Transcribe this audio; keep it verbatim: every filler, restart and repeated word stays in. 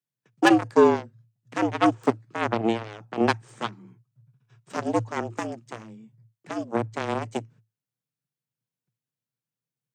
นั่นคือท่านจะต้องฝึกให้เราเนี่ยนักฟังฟังด้วยความตั้งใจทั้งหัวใจและจิต